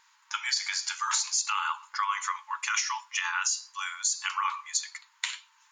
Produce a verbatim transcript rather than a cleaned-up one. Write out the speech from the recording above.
The music is diverse in style, drawing from orchestral, jazz, blues, and rock music.